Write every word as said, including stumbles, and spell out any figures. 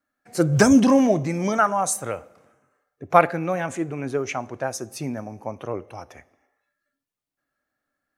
Să dăm drumul din mâna noastră. De parcă noi am fi Dumnezeu și am putea să ținem în control toate.